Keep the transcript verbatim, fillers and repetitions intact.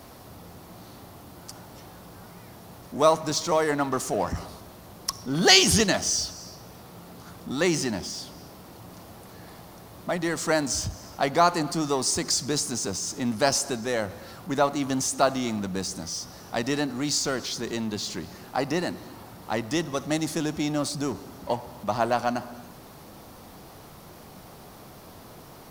Wealth destroyer number four. Laziness. Laziness. My dear friends, I got into those six businesses, invested there, without even studying the business. I didn't research the industry. I didn't. I did what many Filipinos do. Oh, bahala ka na.